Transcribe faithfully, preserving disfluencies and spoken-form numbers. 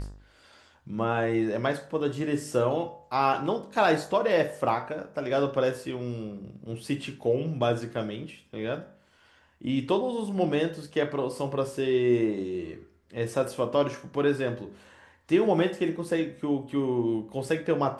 Mas é mais culpa da direção. A, não, cara, a história é fraca, tá ligado? Parece um, um sitcom, basicamente, tá ligado? E todos os momentos que é pra- são pra ser é, satisfatórios, tipo, por exemplo, tem um momento que ele consegue que o, que o consegue ter uma